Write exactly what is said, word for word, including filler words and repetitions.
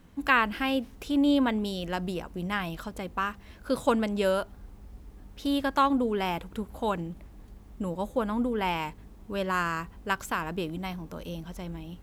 ต้องการให้ที่นี่มันมีระเบียบวินัยเข้าใจปะคือคนมันเยอะพี่ก็ต้องดูแลทุกๆคนหนูก็ควรต้องดูแลเวลารักษาระเบียบวินัยของตัวเองเข้าใจไหม